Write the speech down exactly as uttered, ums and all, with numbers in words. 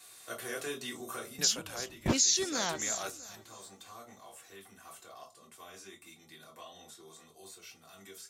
erklärte die Ukraine verteidige sich seit mehr als tausend Tagen auf heldenhafte Art und Weise gegen den erbarmungslosen russischen Angriffskrieg